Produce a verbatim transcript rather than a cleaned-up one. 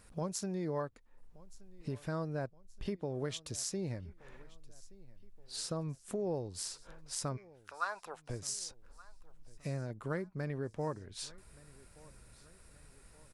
Once in New York, he found that people wished to see him. Some fools, some philanthropists, and a great many reporters.